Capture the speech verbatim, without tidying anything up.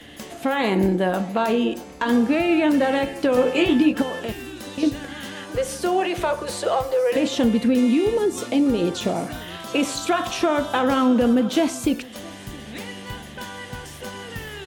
Friend by Hungarian director Ildikó Efi. The story focuses on the relation between humans and nature. It's structured around a majestic